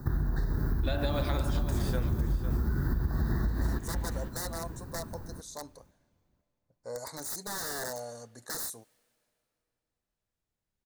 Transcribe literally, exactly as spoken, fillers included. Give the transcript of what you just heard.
لا دي اول حاجه تتحط في الشنطه. نظبط قبلها نشوف بقى نحط ايه في الشنطه. آه، احنا نسينا بيكاسو.